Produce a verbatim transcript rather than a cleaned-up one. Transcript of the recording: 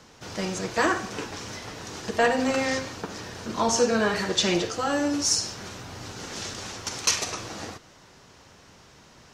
things like that. Put that in there. I'm also going to have a change of clothes.